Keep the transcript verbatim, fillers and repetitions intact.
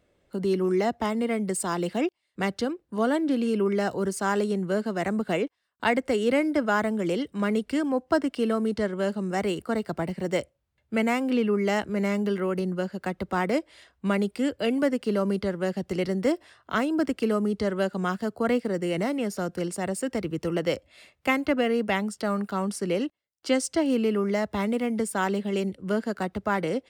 இதில் உள்ள பன்னிரண்டு சாலைகள் மற்றும் வொலண்டிலியில் உள்ள ஒரு சாலையின் வேக வரம்புகள் அடுத்த இரண்டு வாரங்களில் மணிக்கு முப்பது கிலோமீட்டர் வேகம் வரை குறைக்கப்படுகிறது. மெனாங்கிலில் உள்ள மெனாங்கில் ரோடின் வேக கட்டுப்பாடு மணிக்கு எண்பது கிலோமீட்டர் வேகத்திலிருந்து ஐம்பது கிலோமீட்டர் வேகமாக குறைகிறது என நியூ சவுத் வேல்ஸ் அரசு தெரிவித்துள்ளது. கேன்டர்பரி பேங்க்ஸ்டவுன் கவுன்சிலில் செஸ்டர் ஹில்லில் உள்ள பன்னிரண்டு சாலைகளின் வேக கட்டுப்பாடு